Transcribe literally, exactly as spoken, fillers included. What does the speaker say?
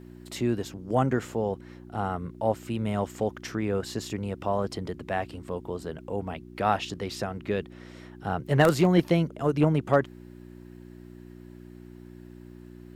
to this wonderful um, all-female folk trio. Sister Neapolitan did the backing vocals, and oh my gosh, did they sound good. Um, and that was the only thing, oh, the only part